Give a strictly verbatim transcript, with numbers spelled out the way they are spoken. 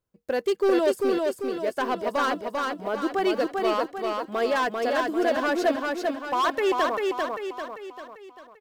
प्रतिकूलोऽस्मि यतः भवान् भवान् मधुपरि गत्वा मया जलधूरभाषं पातयितवान्।